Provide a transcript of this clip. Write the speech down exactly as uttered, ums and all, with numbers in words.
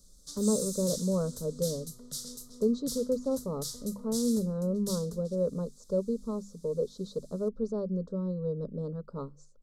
I might regret it more if I did. Then she took herself off, inquiring in her own mind whether it might still be possible that she should ever preside in the drawing-room at Manor Cross.